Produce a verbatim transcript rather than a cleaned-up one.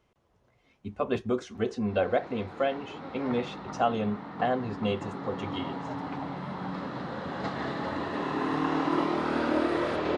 He published books written directly in French, English, Italian, and his native Portuguese.